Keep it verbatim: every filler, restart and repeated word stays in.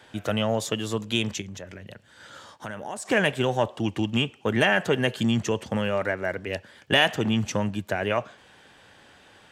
ahhoz, hogy az ott game changer legyen. Hanem azt kell neki rohadtul tudni, hogy lehet, hogy neki nincs otthon olyan reverbje, lehet, hogy nincs olyan gitárja,